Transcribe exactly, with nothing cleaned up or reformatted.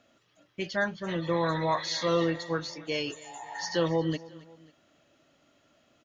He turned from the door and walked slowly towards the gate, still holding the key.